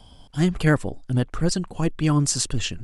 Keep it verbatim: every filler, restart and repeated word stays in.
I am careful, and at present quite beyond suspicion.